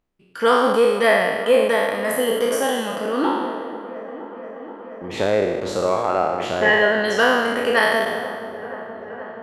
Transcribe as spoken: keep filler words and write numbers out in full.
بيكرهوا جدا جدا الناس اللي بتكسر المكرونة. مش عارف بصراحة، لا مش ده عارف. ده بالنسبة لهم انت كده قتلت.